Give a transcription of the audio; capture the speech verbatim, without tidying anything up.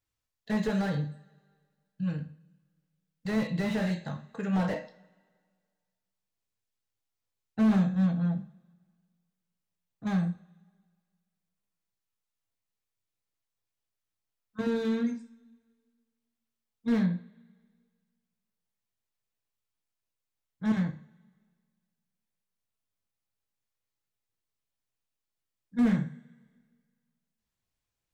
電車ない？うん。で、電車で行ったん？車で？うんうんうん。うん。うーん。うん。うん。うん。